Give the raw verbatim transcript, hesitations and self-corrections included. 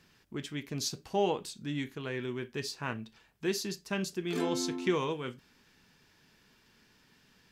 which we can support the ukulele with this hand. This is tends to be more secure with